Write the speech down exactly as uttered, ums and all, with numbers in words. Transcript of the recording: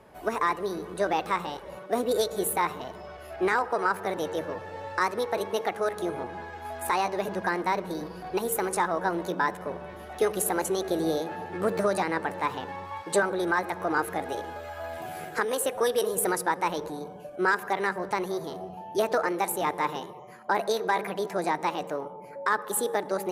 वह आदमी जो बैठा है वह भी एक हिस्सा है। नाव को माफ़ कर देते हो, आदमी पर इतने कठोर क्यों हो? शायद वह दुकानदार भी नहीं समझा होगा उनकी बात को, क्योंकि समझने के लिए बुद्ध हो जाना पड़ता है जो अंगुलीमाल तक को माफ़ कर दे। हम में से कोई भी नहीं समझ पाता है कि माफ़ करना होता नहीं है, यह तो अंदर से आता है और एक बार घटित हो जाता है तो आप किसी पर दोष नहीं